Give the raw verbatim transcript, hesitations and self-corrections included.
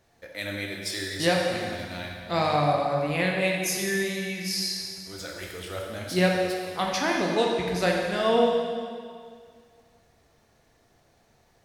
The animated series. Yep. nineteen ninety-nine. Uh, the animated series. Was that Rico's Roughnecks? Yep. I'm trying to look because I know